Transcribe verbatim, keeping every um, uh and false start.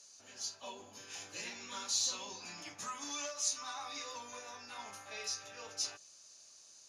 It's old in my soul, and your brutal smile, your well-known face, your